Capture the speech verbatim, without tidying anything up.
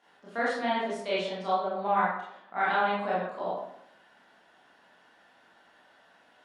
The first manifestations, although marked, are unequivocal.